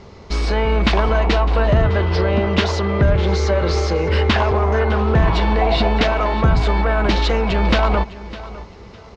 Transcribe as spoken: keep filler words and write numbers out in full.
Feel like I'll forever dream, just emerging, set a scene. Power in imagination, got all my surroundings changing, found a